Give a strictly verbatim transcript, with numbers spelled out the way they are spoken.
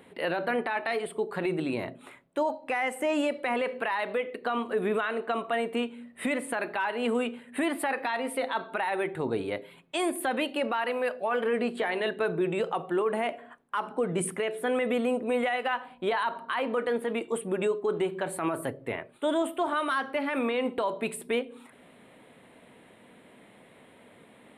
रतन टाटा इसको खरीद लिए हैं। तो कैसे ये पहले प्राइवेट कम विमान कंपनी थी, फिर सरकारी हुई, फिर सरकारी से अब प्राइवेट हो गई है, इन सभी के बारे में ऑलरेडी चैनल पर वीडियो अपलोड है। आपको डिस्क्रिप्शन में भी लिंक मिल जाएगा या आप आई बटन से भी उस वीडियो को देखकर समझ सकते हैं। तो दोस्तों हम आते हैं मेन टॉपिक्स पे।